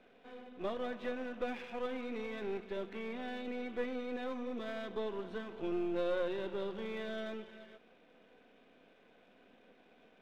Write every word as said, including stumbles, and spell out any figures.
مرج البحرين يلتقيان بينهما برزخ لا يبغيان